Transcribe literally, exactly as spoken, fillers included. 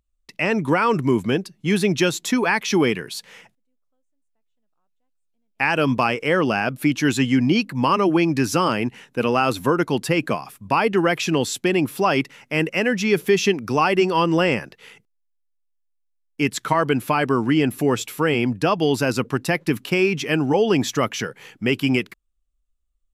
and ground movement using just two actuators. Atom by Airlab features a unique monowing design that allows vertical takeoff, bidirectional spinning flight, and energy-efficient gliding on land. Its carbon fiber reinforced frame doubles as a protective cage and rolling structure, making it